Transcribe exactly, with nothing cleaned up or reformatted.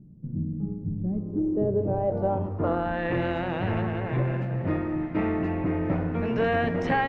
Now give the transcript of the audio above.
Tried to set the night on fire, and the time